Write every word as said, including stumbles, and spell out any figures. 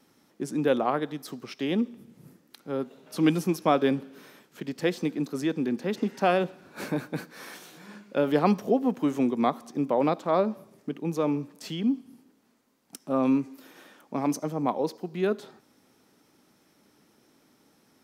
ist in der Lage, die zu bestehen. Äh, zumindest mal den, für die Technik Interessierten den Technikteil. äh, wir haben Probeprüfungen gemacht in Baunatal mit unserem Team ähm, und haben es einfach mal ausprobiert.